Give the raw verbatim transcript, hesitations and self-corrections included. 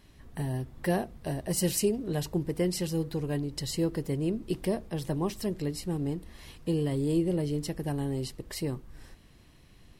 eh, que eh, exercim les competències d'autoorganització que tenim i que es demostren claríssimament en la llei de l'Agència Catalana d'Inspecció.